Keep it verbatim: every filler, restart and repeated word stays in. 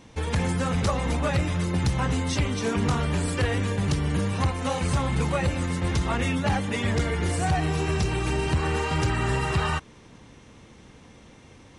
Please don't go away, I need change your mind to stay. Hot love's on the way, I need let me hear you say.